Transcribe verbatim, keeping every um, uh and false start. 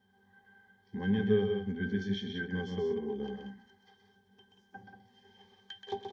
Монета две тысячи девятнадцатого года.